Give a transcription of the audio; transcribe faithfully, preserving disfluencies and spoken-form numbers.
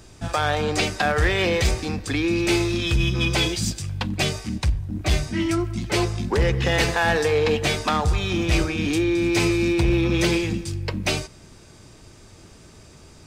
Find a resting place. Where can I lay my weary head?